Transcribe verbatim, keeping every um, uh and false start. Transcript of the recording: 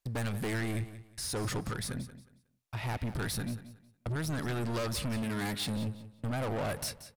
been a very social person, a happy person, a person that really loves human interaction no matter what.